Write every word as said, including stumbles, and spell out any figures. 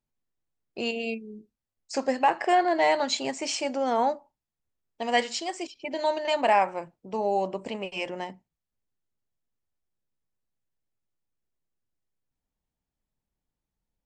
E super bacana, né? Não tinha assistido, não. Na verdade, eu tinha assistido e não me lembrava do, do primeiro, né?